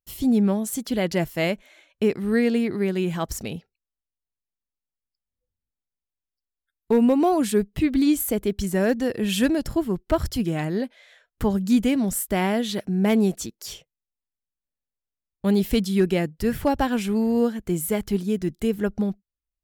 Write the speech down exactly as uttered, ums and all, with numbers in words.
infiniment si tu l'as déjà fait. It really, really helps me. Au moment où je publie cet épisode, je me trouve au Portugal pour guider mon stage magnétique. On y fait du yoga deux fois par jour, des ateliers de développement